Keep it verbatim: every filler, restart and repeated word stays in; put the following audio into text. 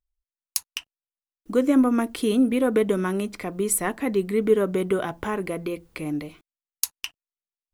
Godhiambo ma kiny biro bedo mang'ich kabisa ka digri biro bedo apar gadek kende.